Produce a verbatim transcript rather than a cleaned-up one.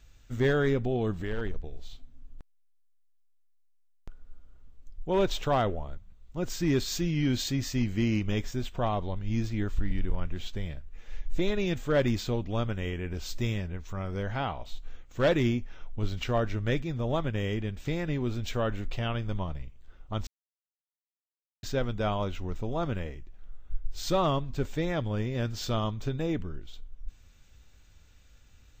variable or variables? Well, let's try one. Let's see if C U C C V makes this problem easier for you to understand. Fannie and Freddie sold lemonade at a stand in front of their house. Freddie was in charge of making the lemonade, and Fannie was in charge of counting the money. On seven dollars worth of lemonade, some to family and some to neighbors.